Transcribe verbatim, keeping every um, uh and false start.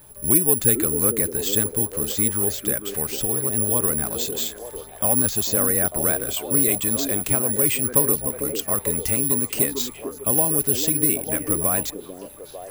We will take a look at the simple procedural steps for soil and water analysis. All necessary apparatus, reagents, and calibration photo booklets are contained in the kits, along with a C D that provides